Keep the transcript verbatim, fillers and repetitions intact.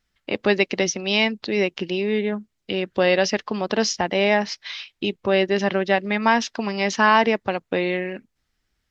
eh, pues de crecimiento y de equilibrio, eh, poder hacer como otras tareas y pues desarrollarme más como en esa área para poder